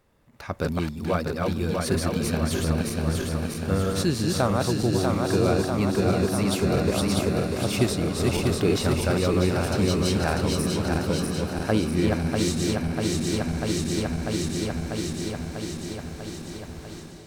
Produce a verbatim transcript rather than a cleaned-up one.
他本业以外的第二、甚至第三顺。呃，事实上，透过我们个案面对的自己存的自己存的，他确实有这些对象在要为他进行其他一些部分，他也一样，他也一样，他也一样，他也一样，他也一样，他也一样，他也一样。